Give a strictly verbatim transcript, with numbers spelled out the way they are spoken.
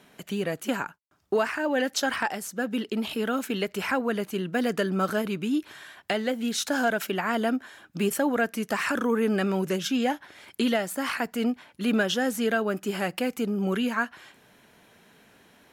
تأثيراتها، وحاولت شرح أسباب الانحراف التي حولت البلد المغاربي الذي اشتهر في العالم بثورة تحرر نموذجية إلى ساحة لمجازر وانتهاكات مريعة